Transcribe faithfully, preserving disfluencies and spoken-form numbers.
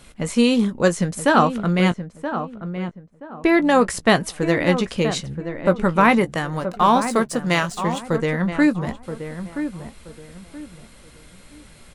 as he was himself a man himself a man spared no expense for their education, but provided them with all sorts of masters for their improvement.